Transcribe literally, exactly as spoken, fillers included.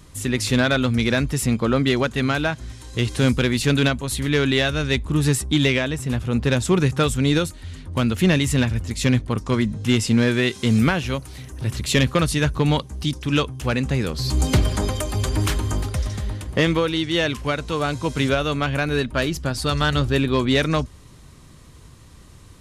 Seleccionar a los migrantes en Colombia y Guatemala, esto en previsión de una posible oleada de cruces ilegales en la frontera sur de Estados Unidos cuando finalicen las restricciones por COVID diecinueve en mayo, restricciones conocidas como Título cuarenta y dos. En Bolivia, el cuarto banco privado más grande del país pasó a manos del gobierno